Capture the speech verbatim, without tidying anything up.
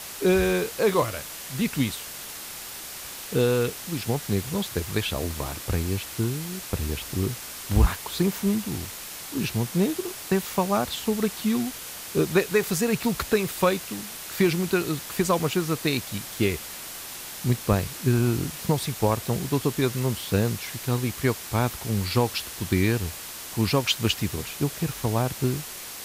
Uh, agora, dito isso, uh, Luís Montenegro não se deve deixar levar para este, para este buraco sem fundo. Luís Montenegro deve falar sobre aquilo, uh, deve fazer aquilo que tem feito, que fez, muita, que fez algumas vezes até aqui, que é, muito bem, uh, se não se importam, o doutor Pedro Nuno Santos fica ali preocupado com os jogos de poder, com os jogos de bastidores. Eu quero falar de